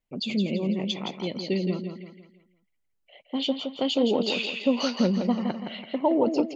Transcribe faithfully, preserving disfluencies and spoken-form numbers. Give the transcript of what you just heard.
啊，就是没有奶茶店，所以呢，但是但是我就是又很懒，然后我就